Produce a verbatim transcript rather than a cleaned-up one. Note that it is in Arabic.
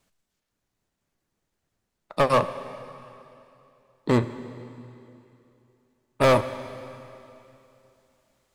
اه. امم. اه.